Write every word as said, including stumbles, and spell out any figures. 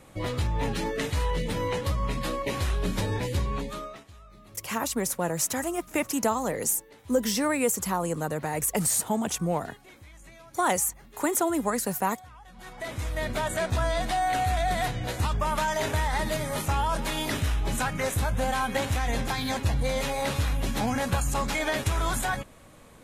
Cashmere sweater starting at fifty dollars. Luxurious Italian leather bags, and so much more. Plus, Quince only works with fact.